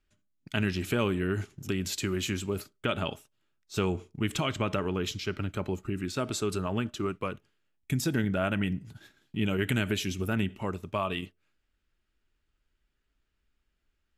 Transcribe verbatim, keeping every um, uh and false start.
energy failure leads to issues with gut health. So we've talked about that relationship in a couple of previous episodes, and I'll link to it. But considering that, I mean, you know, you're going to have issues with any part of the body.